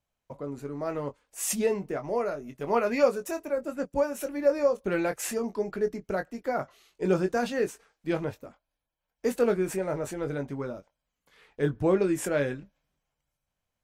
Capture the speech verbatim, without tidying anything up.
o cuando un ser humano siente amor y temor a Dios, etcétera, entonces puede servir a Dios, pero en la acción concreta y práctica, en los detalles, Dios no está. Esto es lo que decían las naciones de la antigüedad. El pueblo de Israel